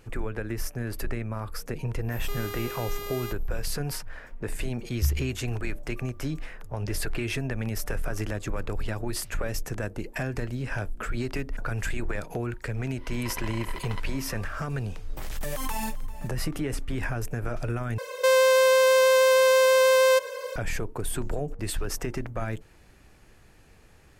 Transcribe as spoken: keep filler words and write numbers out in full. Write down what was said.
To all the listeners, today marks the International Day of Older Persons. The theme is Aging with Dignity. On this occasion, the Minister Fazila Djouadoriarou stressed that the elderly have created a country where all communities live in peace and harmony. The C T S P has never aligned Ashok Subro. This was stated by